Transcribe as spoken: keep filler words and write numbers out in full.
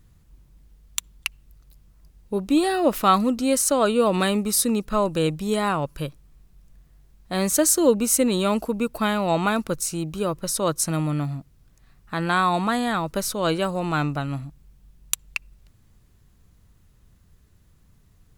Obiara wɔ fa ahodie sɛ ɔyɛ ɔman bi so nipa wɔ baabiara a ɔpɛ. Ɛnsɛ sɛ obi si ne yɔnko bi kwan wɔ ɔman pɔtee bi a ɔpɛ sɛ ɔtena mu no ho, anaa ɔman a ɔpɛ sɛ ɔyɛ hɔ mamba no ho.